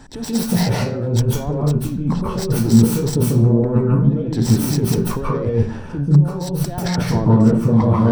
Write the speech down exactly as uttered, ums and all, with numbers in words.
just as the sailors brought to be close to the surface of the water, to seize its prey, the gulls dash upon it from behind.